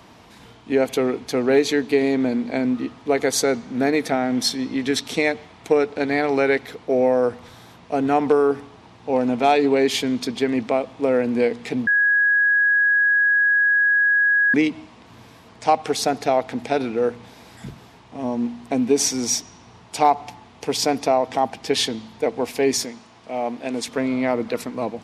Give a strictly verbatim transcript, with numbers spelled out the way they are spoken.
You have to to raise your game, and, and like I said many times, you just can't put an analytic or a number or an evaluation to Jimmy Butler in the con- elite top percentile competitor, um, and this is top percentile competition that we're facing, um, and it's bringing out a different level.